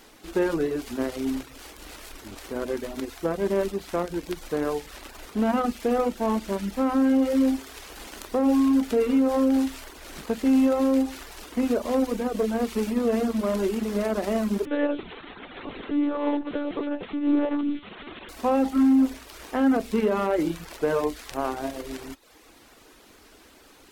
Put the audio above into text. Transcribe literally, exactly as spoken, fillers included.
spell his name. He stuttered and he spluttered as he started to spell. Now spell possum time. Oh, P-O, P-O, P-O, double S-U-M, while they're eating out of hand. P-O, double S-U-M. Possum and a P I E spells pie.